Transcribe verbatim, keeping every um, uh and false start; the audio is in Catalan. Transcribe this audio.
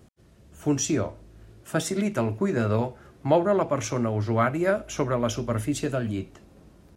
Funció: facilita al cuidador moure la persona usuària sobre la superfície del llit.